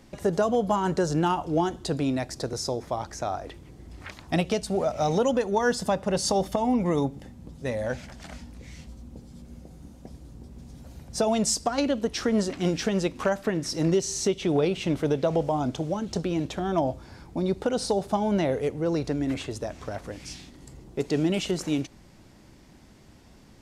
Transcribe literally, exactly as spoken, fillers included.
The double bond does not want to be next to the sulfoxide. And it gets a little bit worse if I put a sulfone group there. So in spite of the intrinsic preference in this situation for the double bond to want to be internal, when you put a sulfone there, it really diminishes that preference. It diminishes the